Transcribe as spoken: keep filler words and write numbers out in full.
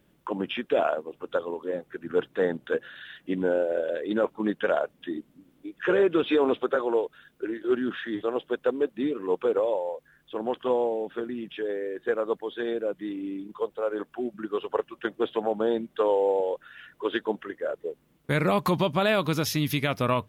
comicità, è uno spettacolo che è anche divertente in, in alcuni tratti. Credo sia uno spettacolo riuscito, non spetta a me dirlo, però sono molto felice sera dopo sera di incontrare il pubblico, soprattutto in questo momento così complicato. Per Rocco Papaleo cosa ha significato, Rocco?